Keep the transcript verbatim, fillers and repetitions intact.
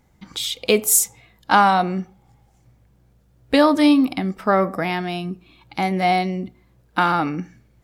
It's um, building and programming, and then um,